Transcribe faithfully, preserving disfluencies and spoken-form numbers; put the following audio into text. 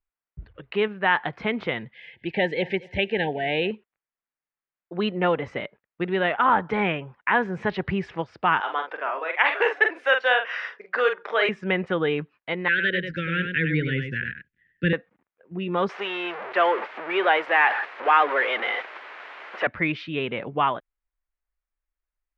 give that attention, because if it's taken away, we'd notice it. We'd be like, oh, dang, I was in such a peaceful spot a month ago. Like, I was in such a good place mentally. And now that it's gone, I realize that. But it, we mostly don't realize that while we're in it, to appreciate it while it's